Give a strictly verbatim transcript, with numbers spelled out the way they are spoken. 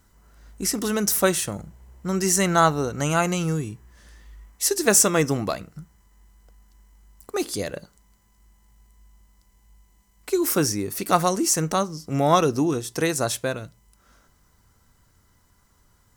E simplesmente fecham. Não dizem nada, nem ai nem ui. E se eu estivesse a meio de um banho? Como é que era? O que eu fazia? Ficava ali sentado uma hora, duas, três à espera.